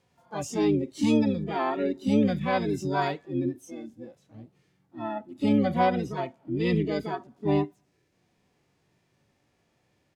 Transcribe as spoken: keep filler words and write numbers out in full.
by saying the kingdom of God or the kingdom of heaven is like, and then it says this, right? Uh, the kingdom of heaven is like a man who goes out to plant